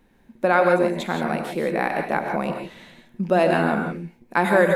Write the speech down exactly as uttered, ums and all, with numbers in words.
But I wasn't trying to like hear that at that point. But um, I heard